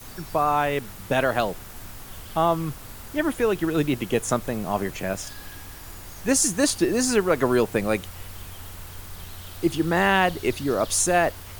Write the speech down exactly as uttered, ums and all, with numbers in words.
by BetterHelp. Um, you ever feel like you really need to get something off your chest? This is this this is a, like a real thing. Like, if you're mad, if you're upset,